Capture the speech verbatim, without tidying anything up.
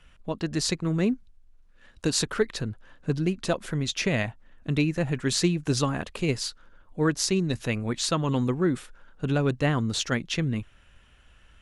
What did this signal mean? That Sir Crichton had leaped up from his chair and either had received the Zayat kiss or had seen the thing which someone on the roof had lowered down the straight chimney.